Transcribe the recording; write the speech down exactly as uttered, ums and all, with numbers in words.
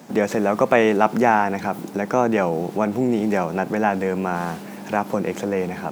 เดี๋ยวเสร็จแล้วก็ไปรับยานะครับแล้วก็เดี๋ยววันพรุ่งนี้เดี๋ยวนัดเวลาเดิมมารับผลเอ็กซเรย์นะครับ